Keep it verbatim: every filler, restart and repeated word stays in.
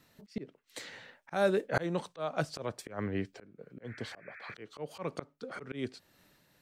كثير. هذه هي نقطة أثرت في عملية الانتخابات حقيقة، وخرقت حرية